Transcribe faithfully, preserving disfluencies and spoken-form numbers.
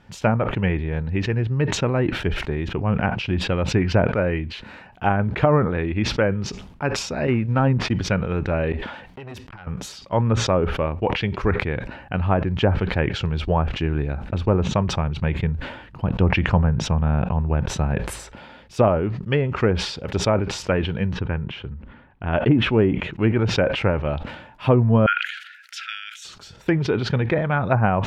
stand-up comedian. He's in his mid to late fifties, but won't actually tell us the exact age. And currently he spends, I'd say, ninety percent of the day in his pants, on the sofa, watching cricket and hiding Jaffa cakes from his wife Julia, as well as sometimes making quite dodgy comments on uh, on websites. So, me and Chris have decided to stage an intervention. Uh, each week, we're going to set Trevor homework, tasks, things that are just going to get him out of the house